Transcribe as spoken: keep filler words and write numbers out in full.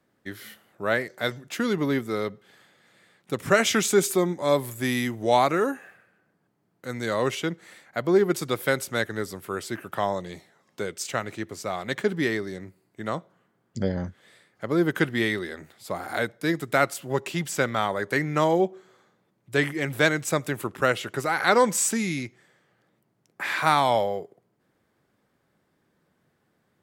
right? I truly believe the the pressure system of the water in the ocean, I believe it's a defense mechanism for a secret colony that's trying to keep us out. And it could be alien, you know? Yeah. I believe it could be alien. So I think that that's what keeps them out. Like, they know they invented something for pressure. Because I, I don't see how